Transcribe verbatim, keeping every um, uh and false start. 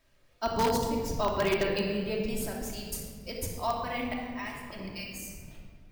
A postfix operator immediately succeeds its operand as in X.